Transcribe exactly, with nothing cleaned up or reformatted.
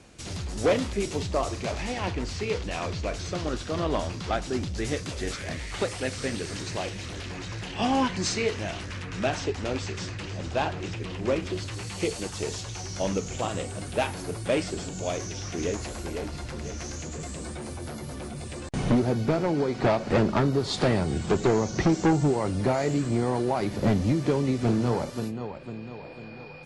When people start to go, hey, I can see it now, it's like someone has gone along, like the, the hypnotist, and clicked their fingers, and it's like, oh, I can see it now. Mass hypnosis. And that is the greatest hypnotist on the planet, and that's the basis of why it was created, created, created. You had better wake up and understand that there are people who are guiding your life, and you don't even know it.